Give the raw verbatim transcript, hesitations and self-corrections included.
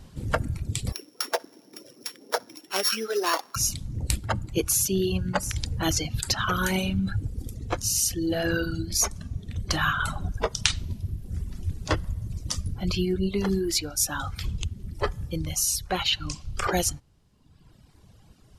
As you relax, it seems as if time slows down, and you lose yourself in this special present.